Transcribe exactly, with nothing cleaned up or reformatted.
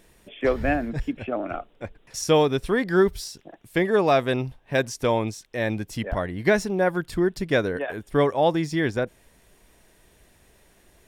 show then, keep showing up. So the three groups, Finger eleven, Headstones, and the Tea yeah. Party. You guys have never toured together yeah. throughout all these years. That